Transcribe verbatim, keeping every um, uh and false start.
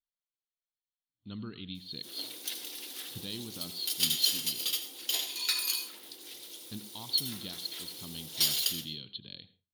Number eighty-six. Today with us in the studio. An awesome guest is coming to our studio today.